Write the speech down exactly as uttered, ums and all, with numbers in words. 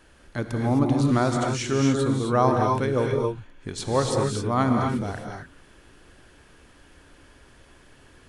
At the moment his master's sureness of the route had failed, his horse had divined the fact.